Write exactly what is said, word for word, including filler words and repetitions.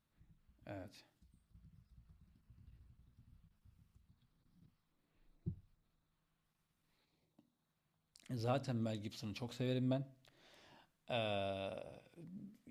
Evet. Zaten Mel Gibson'ı çok severim ben. Ee,